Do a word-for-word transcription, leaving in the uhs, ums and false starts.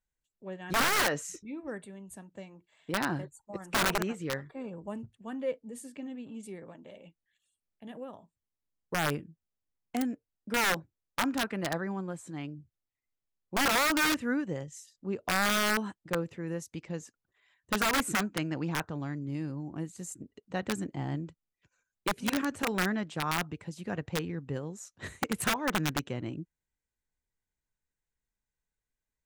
when I'm yes. you were doing something. Yeah, it's, more it's gonna get easier. Okay, one one day this is gonna be easier one day, and it will. Right, and girl, I'm talking to everyone listening. We all go through this. We all go through this because there's always something that we have to learn new. It's just that doesn't end. If you had to learn a job because you got to pay your bills, it's hard in the beginning.